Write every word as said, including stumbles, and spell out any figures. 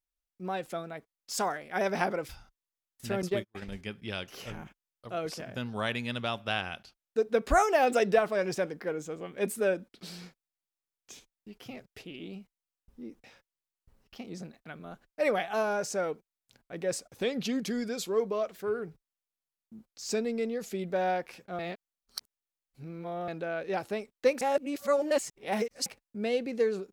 my phone. I sorry, I have a habit of throwing. Next week we're gonna get yeah. yeah. A, a, okay. Them writing in about that. The the pronouns, I definitely understand the criticism. It's the you can't pee. You, you can't use an enema. Anyway, uh, so I guess thank you to this robot for sending in your feedback. Uh, and uh, yeah, thank thanks Abby for this. Maybe there's